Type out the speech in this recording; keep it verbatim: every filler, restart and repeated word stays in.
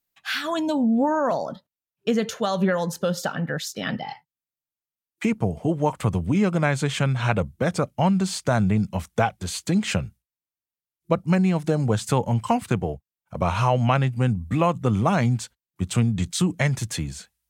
How in the world is a twelve-year-old supposed to understand it? People who worked for the We organization had a better understanding of that distinction. But many of them were still uncomfortable about how management blurred the lines between the two entities.